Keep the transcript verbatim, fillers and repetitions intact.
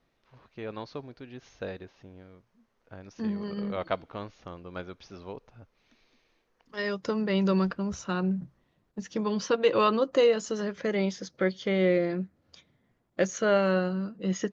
Porque eu não sou muito de série, assim, eu, ai, não sei, eu, eu Uhum. acabo cansando, mas eu preciso voltar. É, eu também dou uma cansada. Mas que bom saber. Eu anotei essas referências, porque essa, esse